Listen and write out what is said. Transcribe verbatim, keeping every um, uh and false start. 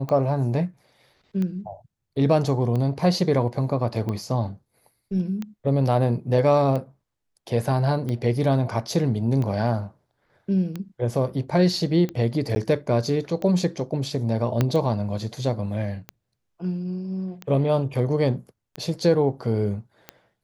평가를 하는데 음, 어, 일반적으로는 팔십이라고 평가가 되고 있어. 음, 그러면 나는 내가 계산한 이 백이라는 가치를 믿는 거야. 음, 그래서 이 팔십이 백이 될 때까지 조금씩 조금씩 내가 얹어가는 거지, 투자금을. 음, 그러면 결국엔 실제로 그